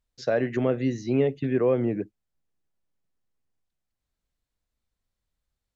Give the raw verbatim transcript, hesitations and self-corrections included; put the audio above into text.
aniversário de uma vizinha que virou amiga.